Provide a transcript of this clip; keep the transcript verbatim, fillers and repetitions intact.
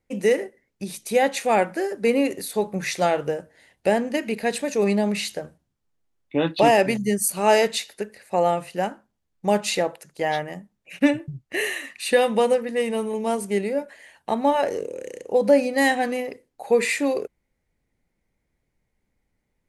idi, ihtiyaç vardı, beni sokmuşlardı. Ben de birkaç maç oynamıştım. Baya Gerçekten. bildiğin sahaya çıktık falan filan. Maç yaptık yani. Şu an bana bile inanılmaz geliyor. Ama e, o da yine hani koşu